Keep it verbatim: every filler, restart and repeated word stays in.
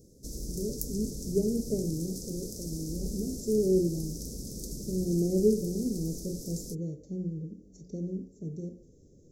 young family, not too old now. When I married her, my husband passed away. I can't, I cannot forget.